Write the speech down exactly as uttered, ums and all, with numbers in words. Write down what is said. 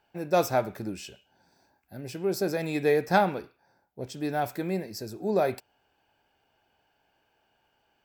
and it does have a kedusha. And Mishnah Berurah says any yedei tamli. What should be an nafka mina? He says ulai